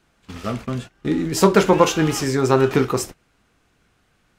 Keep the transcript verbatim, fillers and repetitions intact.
Zamknąć. I są też poboczne misje związane tylko z